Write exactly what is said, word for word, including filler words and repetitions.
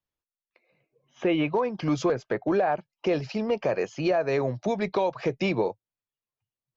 Se llegó incluso a especular que el filme carecía de un público objetivo.